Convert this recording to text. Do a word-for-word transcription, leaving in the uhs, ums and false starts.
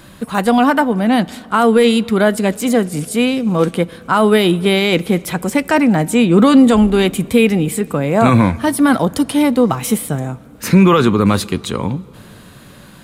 과정을 하다 보면은 아, 왜 이 도라지가 찢어지지? 뭐 이렇게 아, 왜 이게 이렇게 자꾸 색깔이 나지? 요런 정도의 디테일은 있을 거예요. 어허. 하지만 어떻게 해도 맛있어요. 생도라지보다 맛있겠죠.